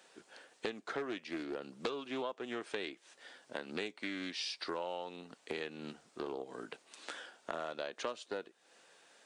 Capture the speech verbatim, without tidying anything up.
encourage you and build you up in your faith and make you strong in the Lord. And I trust that